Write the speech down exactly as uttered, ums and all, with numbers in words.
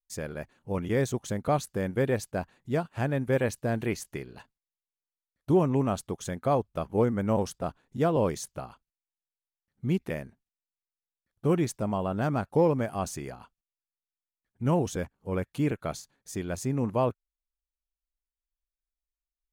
on Jeesuksen kasteen vedestä ja hänen verestään ristillä. Tuon lunastuksen kautta voimme nousta ja loistaa. Miten? Todistamalla nämä kolme asiaa. Nouse, ole kirkas, sillä sinun val-